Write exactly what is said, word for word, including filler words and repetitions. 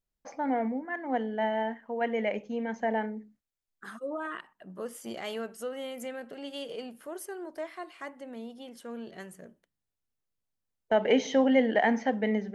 اصلا عموما ولا هو اللي لقيتيه مثلا؟ هو بصي، ايوه بالظبط، يعني زي ما تقولي ايه الفرصة المتاحة لحد ما يجي الشغل الانسب. طب ايه الشغل الانسب بالنسبة